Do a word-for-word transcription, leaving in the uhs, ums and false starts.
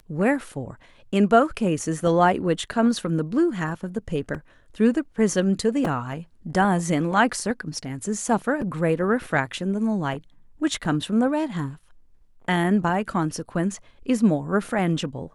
Wherefore, in both cases the light which comes from the blue half of the paper through the prism to the eye does, in like circumstances, suffer a greater refraction than the light which comes from the red half, and by consequence is more refrangible.